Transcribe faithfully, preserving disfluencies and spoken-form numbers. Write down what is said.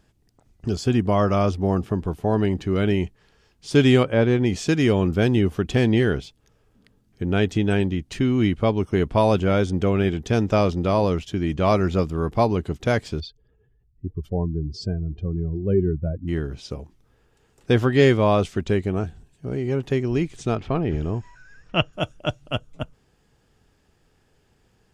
The city barred Osborne from performing to any city at any city-owned venue for ten years. In nineteen ninety-two, he publicly apologized and donated ten thousand dollars to the Daughters of the Republic of Texas. He performed in San Antonio later that year, so they forgave Oz for taking a, well, you got to take a leak. It's not funny, you know.